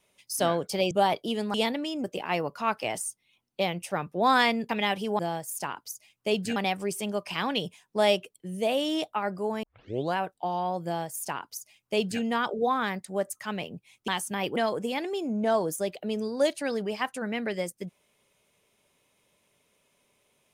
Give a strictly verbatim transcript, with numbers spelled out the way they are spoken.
So right. today, but even like the enemy with the Iowa caucus and Trump won, coming out, he won the stops. They do yeah. on every single county. Like they are going to roll out all the stops. They do yeah. not want what's coming. Last night, no, the enemy knows. Like, I mean, literally, we have to remember this. The